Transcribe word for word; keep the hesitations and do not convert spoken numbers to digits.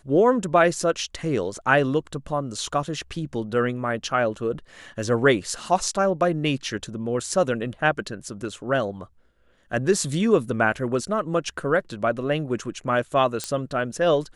Warmed by such tales, I looked upon the Scottish people during my childhood as a race hostile by nature to the more southern inhabitants of this realm. And this view of the matter was not much corrected by the language which my father sometimes held